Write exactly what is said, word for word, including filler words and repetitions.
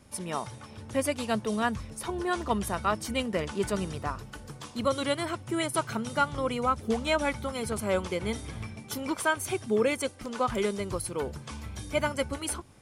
며 폐쇄 기간 동안 성면 검사가 진행될 예정입니다. 이번 우려는 학교에서 감각놀이와 공예 활동에서 사용되는 중국산 색모래 제품과 관련된 것으로 해당 제품이 성...